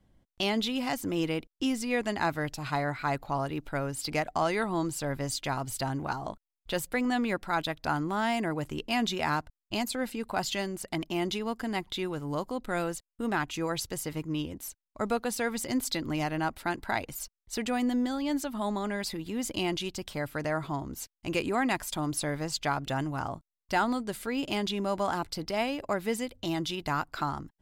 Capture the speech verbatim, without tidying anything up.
Angie has made it easier than ever to hire high-quality pros to get all your home service jobs done well. Just bring them your project online or with the Angie app, answer a few questions, and Angie will connect you with local pros who match your specific needs. Or book a service instantly at an upfront price. So join the millions of homeowners who use Angie to care for their homes and get your next home service job done well. Download the free Angie mobile app today or visit Angie dot com.